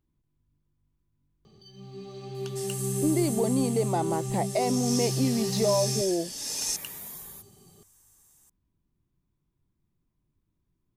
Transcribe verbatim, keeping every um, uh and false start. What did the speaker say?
Ndị Igbo niile ma maka emume iri ji ọhụụ.